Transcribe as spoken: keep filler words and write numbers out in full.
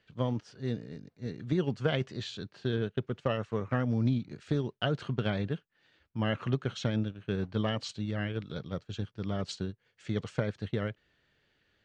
Want in, in, wereldwijd is het uh, repertoire voor harmonie veel uitgebreider. Maar gelukkig zijn er uh, de laatste jaren, laten we zeggen de laatste veertig, vijftig jaar,